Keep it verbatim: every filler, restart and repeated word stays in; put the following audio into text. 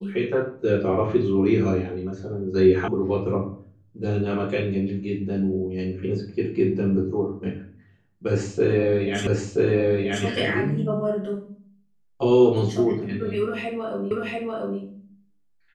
وحتت تعرفي تزوريها، يعني مثلا زي حمر بطرة. ده ده مكان جميل جدا، ويعني في ناس كتير جدا بتروح هناك. بس آه، يعني بس آه، يعني وشاطئ عجيبة خليني. برضو. اه، شاطئ مظبوط عجيبة يعني. بيقولوا حلوة قوي، بيقولوا حلوة قوي.